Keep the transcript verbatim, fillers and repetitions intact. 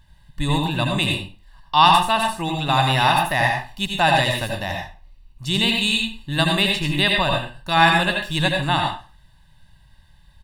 उपयोग लम्मे आस्ता स्ट्रोक लाने आस्तै कीता जाई सकदा ऐ, जि'नें गी लम्मे छिंडे पर कायम रक्खी रखना